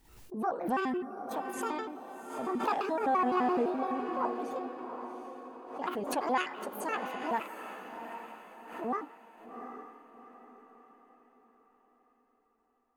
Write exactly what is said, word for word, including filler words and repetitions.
vội vàng chọn sai, còn tệ hơn là lại phải chọn lại, chọn sai phải lại, đúng không?